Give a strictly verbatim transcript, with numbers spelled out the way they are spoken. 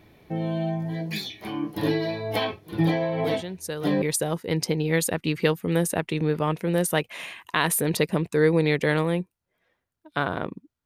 So like yourself in ten years after you've healed from this, after you move on from this, like ask them to come through when you're journaling. Um,